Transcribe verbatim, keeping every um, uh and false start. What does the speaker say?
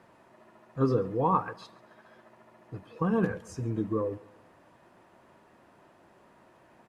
As I watched, the planet seemed to grow